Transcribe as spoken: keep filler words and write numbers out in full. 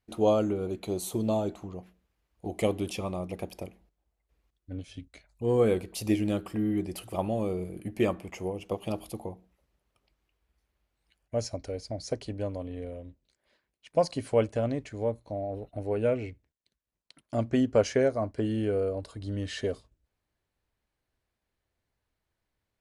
étoiles, euh, avec euh, sauna et tout, genre. Au cœur de Tirana, de la capitale. Magnifique. Ouais, ouais, avec petit déjeuner inclus, des trucs vraiment euh, huppés un peu, tu vois. J'ai pas pris n'importe quoi. Ouais, c'est intéressant. Ça qui est bien dans les. euh, Je pense qu'il faut alterner, tu vois, quand en voyage, un pays pas cher, un pays euh, entre guillemets cher.